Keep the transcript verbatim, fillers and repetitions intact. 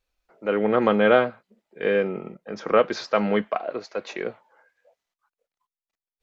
de alguna manera en, en su rap y eso está muy padre, está chido.